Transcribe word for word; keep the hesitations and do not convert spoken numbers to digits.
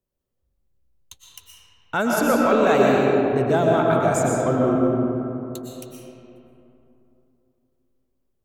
An zura ƙwallaye da dama a gasar ƙwallo.